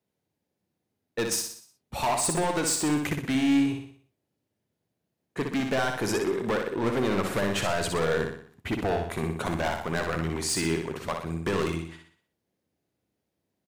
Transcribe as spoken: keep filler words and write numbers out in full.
it's possible that Stu could be could be back, because we're living in a franchise where people can come back whenever. I mean, we see it with fucking Billy.